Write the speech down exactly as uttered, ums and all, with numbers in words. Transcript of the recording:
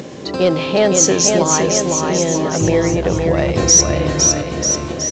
enhances life in a myriad of ways.